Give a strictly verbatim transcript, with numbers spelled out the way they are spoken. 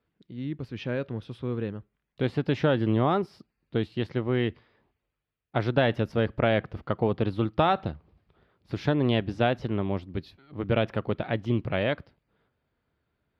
и посвящаю этому все свое время. То есть это еще один нюанс. То есть если вы ожидаете от своих проектов какого-то результата, совершенно не обязательно, может быть, выбирать какой-то один проект,